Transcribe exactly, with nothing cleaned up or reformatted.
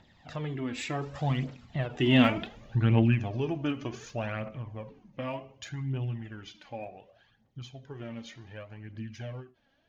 coming to a sharp point at the end. I'm going to leave a little bit of a flat of about two millimeters tall. This will prevent us from having a degenerate